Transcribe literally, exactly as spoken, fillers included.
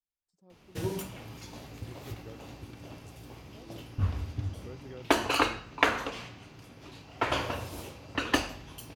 total cool. Ich weiß nicht,